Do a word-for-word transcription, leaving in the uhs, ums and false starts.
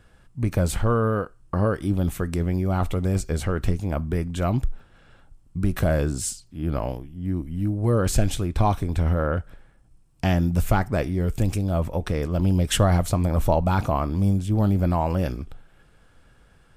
because her her even forgiving you after this is her taking a big jump, because, you know, you you were essentially talking to her, and the fact that you're thinking of, okay, let me make sure I have something to fall back on, means you weren't even all in.